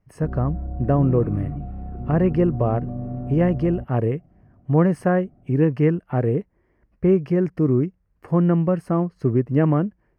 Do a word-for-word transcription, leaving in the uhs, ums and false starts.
ᱥᱟᱠᱟᱢ ᱰᱟᱣᱩᱱᱞᱳᱰ ᱢᱮ ᱟᱨᱮᱜᱮᱞ ᱵᱟᱨ ᱮᱭᱟᱭᱜᱮᱞ ᱟᱨᱮ ᱢᱚᱲᱮᱥᱟᱭ ᱤᱨᱟᱹᱞᱜᱮᱞ ᱟᱨᱮ ᱯᱮᱜᱮᱞ ᱛᱩᱨᱩᱭ ᱯᱷᱳᱱ ᱱᱚᱢᱵᱚᱨ ᱥᱟᱣ ᱥᱩᱵᱤᱫᱷ ᱧᱟᱢᱟᱱ